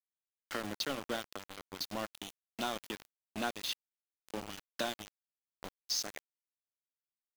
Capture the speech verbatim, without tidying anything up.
Her maternal grandfather was Marquis Navish, former Dani of Saga.